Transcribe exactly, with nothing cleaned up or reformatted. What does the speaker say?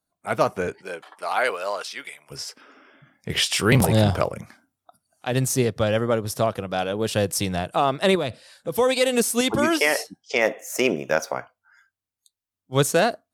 I thought that the, the Iowa L S U game was extremely yeah. compelling. I didn't see it, but everybody was talking about it. I wish I had seen that. Um. Anyway, before we get into sleepers, well, you can't, you can't see me. That's why. What's that?